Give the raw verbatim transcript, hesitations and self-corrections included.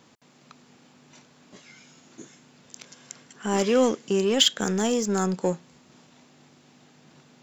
орел и решка наизнанку